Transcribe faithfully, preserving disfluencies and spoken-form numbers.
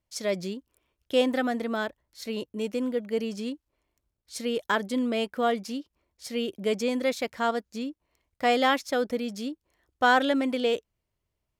ശ്ര.ജി, കേന്ദ്രമന്ത്രിമാർ Shri Nitin Gadkari G, Shri Arjun Meghwal G, Shri Gajendra Shekhawat G, Kailash Chaudhary G, പാർലമെന്റിലെ